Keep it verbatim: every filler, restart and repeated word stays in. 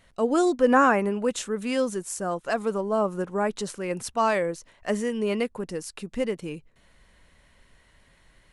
A will benign in which reveals itself ever the love that righteously inspires, as in the iniquitous cupidity.